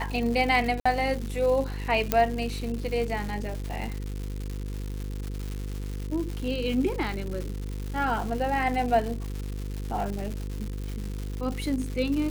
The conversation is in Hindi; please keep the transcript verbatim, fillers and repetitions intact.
इंडियन एनिमल है जो हाइबरनेशन के लिए जाना जाता है। Okay, Indian animal. हाँ मतलब एनिमल नॉर्मल। ऑप्शंस देंगे